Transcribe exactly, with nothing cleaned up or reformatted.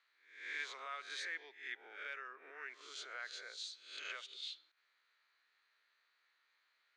It has allowed disabled people better, more inclusive access to justice.